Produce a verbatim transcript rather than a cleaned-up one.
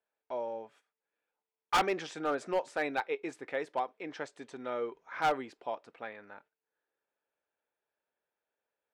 of... I'm interested to know, it's not saying that it is the case, but I'm interested to know Harry's part to play in that.